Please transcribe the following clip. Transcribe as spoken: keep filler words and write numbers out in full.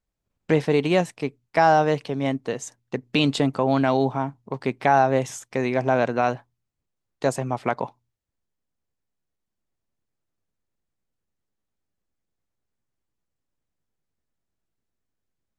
¿Preferirías que cada vez que mientes te pinchen con una aguja o que cada vez que digas la verdad te haces más flaco?